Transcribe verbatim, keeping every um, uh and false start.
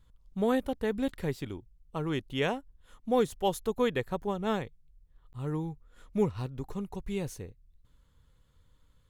মই এটা টেবলেট খাইছিলোঁ আৰু এতিয়া মই স্পষ্টকৈ দেখা পোৱা নাই আৰু মোৰ হাত দুখন কঁপি আছে।